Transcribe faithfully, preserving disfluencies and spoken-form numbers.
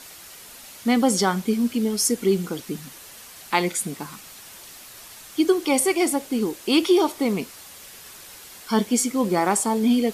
मैं बस जानती हूँ कि मैं उससे प्रेम करती हूँ, एलेक्स ने कहा। कि तुम कैसे कह सकती हो एक ही हफ्ते में? हर किसी को ग्यारह साल नहीं लगते।